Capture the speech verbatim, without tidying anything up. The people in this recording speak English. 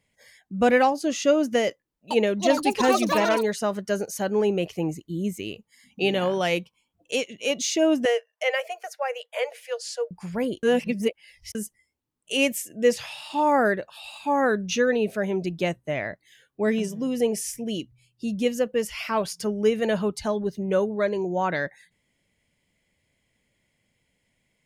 But it also shows that, you know, just because you bet on yourself, it doesn't suddenly make things easy. You yeah. know, like it, it shows that, and I think that's why the end feels so great. It's this hard, hard journey for him to get there, where he's mm-hmm. losing sleep. He gives up his house to live in a hotel with no running water.